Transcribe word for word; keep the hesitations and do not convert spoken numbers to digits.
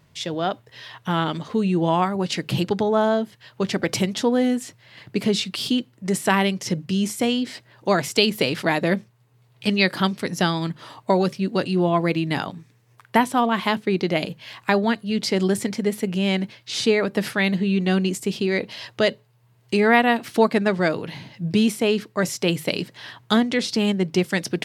show up, um, who you are, what you're capable of, what your potential is, because you keep deciding to be safe or stay safe rather in your comfort zone or with you, what you already know. That's all I have for you today. I want you to listen to this again, share it with a friend who you know needs to hear it, but you're at a fork in the road. Be safe or stay safe. Understand the difference between